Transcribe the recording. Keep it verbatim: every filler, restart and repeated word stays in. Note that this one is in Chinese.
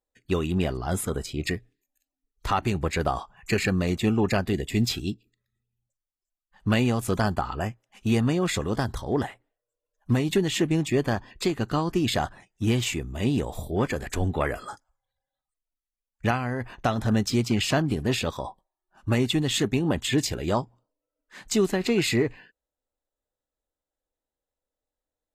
有一面蓝色的旗帜。他并不知道这是美军陆战队的军旗。没有子弹打来，也没有手榴弹投来，美军的士兵觉得这个高地上也许没有活着的中国人了。然而当他们接近山顶的时候，美军的士兵们直起了腰。就在这时，